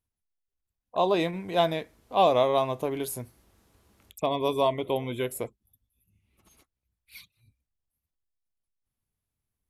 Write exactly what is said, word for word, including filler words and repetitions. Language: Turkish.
Alayım yani, ağır ağır anlatabilirsin. Sana da zahmet olmayacaksa.